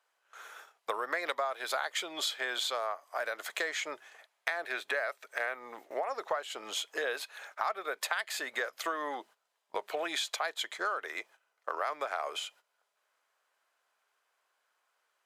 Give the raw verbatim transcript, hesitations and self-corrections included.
The remain about his actions, his uh, identification, and his death. And one of the questions is, how did a taxi get through the police tight security around the house